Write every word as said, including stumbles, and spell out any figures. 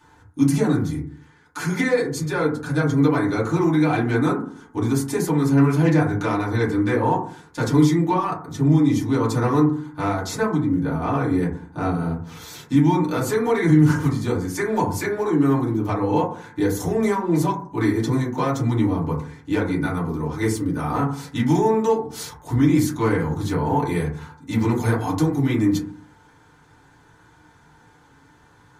어떻게 하는지. 그게 진짜 가장 정답 아닌가요? 그걸 우리가 알면은 우리도 스트레스 없는 삶을 살지 않을까 하는 생각이 드는데요. 자, 정신과 전문의시고요. 저랑은 아, 친한 분입니다. 예, 아, 이분 아, 생머리가 유명한 분이죠. 생머, 생머로 유명한 분입니다. 바로 예, 송형석 우리 정신과 전문의와 한번 이야기 나눠보도록 하겠습니다. 이분도 고민이 있을 거예요. 그죠? 예, 이분은 과연 어떤 고민이 있는지.